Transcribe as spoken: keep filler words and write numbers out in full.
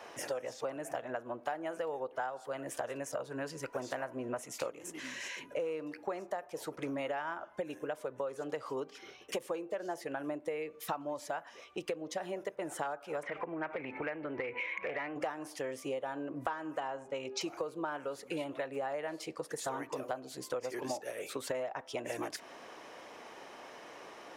historias. Pueden estar en las montañas de Bogotá o pueden estar en Estados Unidos y se cuentan las mismas historias. Eh, cuenta que su primera película fue Boys on the Hood, que fue internacionalmente famosa y que mucha gente pensaba que iba a ser como una película en donde eran gangsters y eran bandas de chicos malos, y en realidad eran chicos que estaban contando sus historias como sucede aquí en Smash.